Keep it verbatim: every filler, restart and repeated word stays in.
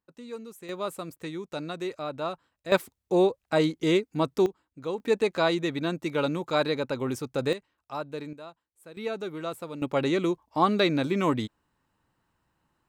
ಪ್ರತಿಯೊಂದು ಸೇವಾ ಸಂಸ್ಥೆಯು ತನ್ನದೇ ಆದ ಎಫ್ಒಐಎ ಮತ್ತು ಗೌಪ್ಯತೆ ಕಾಯಿದೆ ವಿನಂತಿಗಳನ್ನು ಕಾರ್ಯಗತಗೊಳಿಸುತ್ತದೆ, ಆದ್ದರಿಂದ ಸರಿಯಾದ ವಿಳಾಸವನ್ನು ಪಡೆಯಲು ಆನ್ಲೈನ್ನಲ್ಲಿ ನೋಡಿ.